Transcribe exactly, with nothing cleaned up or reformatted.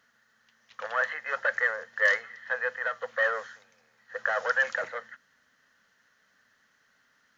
Como ese idiota que, que ahí salió tirando pedos y se cagó en el calzón.